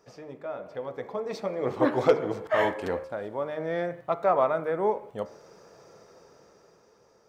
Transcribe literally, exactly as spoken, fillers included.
있으니까 제가 봤을 땐 컨디셔닝으로 바꿔가지고 가볼게요. 자, 이번에는 아까 말한 대로 옆